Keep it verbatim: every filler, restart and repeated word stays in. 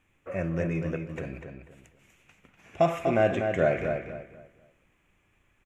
and Lenny Lipton. Puff the Magic Dragon.